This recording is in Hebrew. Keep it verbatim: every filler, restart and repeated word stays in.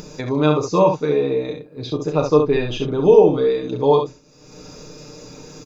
והוא אומר בסוף שהוא צריך לעשות שברור ולברור